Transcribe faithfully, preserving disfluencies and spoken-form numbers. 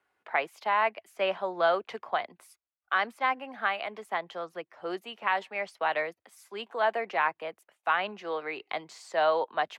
price tag, say hello to Quince. I'm snagging high-end essentials like cozy cashmere sweaters, sleek leather jackets, fine jewelry, and so much